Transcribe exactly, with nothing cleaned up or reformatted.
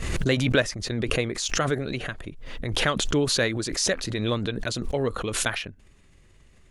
Lady Blessington became extravagantly happy, and Count d'Orsay was accepted in London as an oracle of fashion.